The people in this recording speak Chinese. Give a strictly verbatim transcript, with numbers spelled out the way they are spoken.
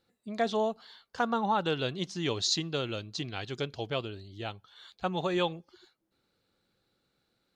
应该说看漫画的人一直有新的人进来，就跟投票的人一样，他们会用